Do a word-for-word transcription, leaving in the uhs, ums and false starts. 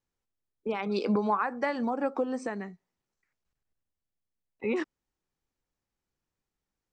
يعني بمعدل مرة كل سنة.